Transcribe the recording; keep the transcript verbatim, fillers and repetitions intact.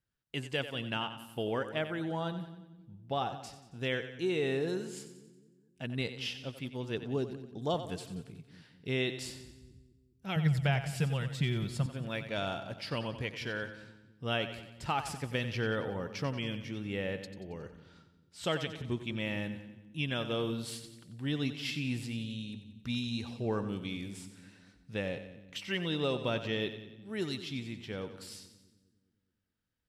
It's definitely not for everyone, but there is a niche of people that would love this movie. It harkens back similar to something like a, a Troma picture, like Toxic Avenger or Romeo and Juliet or Sergeant Kabuki Man. You know, those really cheesy B horror movies that extremely low budget, really cheesy jokes.